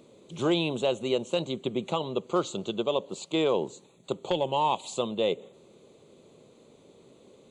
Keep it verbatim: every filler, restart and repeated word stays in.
Dreams as the incentive to become the person, to develop the skills, to pull them off someday.